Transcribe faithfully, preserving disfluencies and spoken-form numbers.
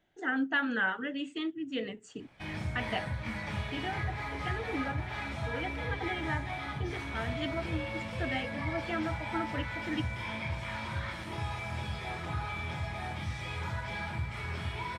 জানতাম না। আমরা রিসেন্টলি জেনেছি। আর দেখো, এটা ব্যাপারটা কেন তোমরা বললে তো আমাদের এবার, কিন্তু স্যার যেভাবে মুখস্থ দেয় ওগুলো কি আমরা কখনো পরীক্ষাতে লিখি?